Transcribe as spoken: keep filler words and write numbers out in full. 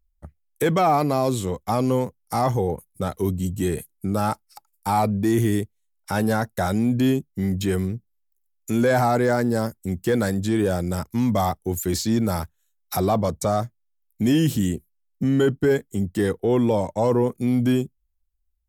ebe a na-azụ anụ ahụ na ogige na-adịghị anya ka ndị njem nlegharị anya nke Naịjirịa na mba ofesi na-alabata n'ihi mmepe nke ụlọ ọrụ ndị